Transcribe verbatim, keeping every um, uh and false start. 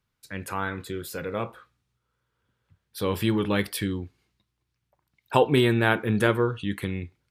and time to set it up. So if you would like to help me in that endeavor, you can